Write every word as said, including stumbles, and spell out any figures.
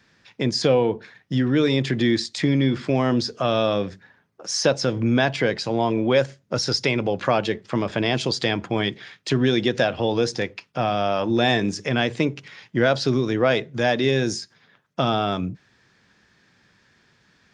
And so you really introduce two new forms of sets of metrics along with a sustainable project from a financial standpoint to really get that holistic uh, lens. And I think you're absolutely right. That is um,